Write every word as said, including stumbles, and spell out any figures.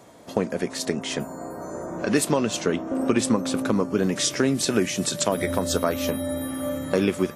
point of extinction. At this monastery, Buddhist monks have come up with an extreme solution to tiger conservation. They live with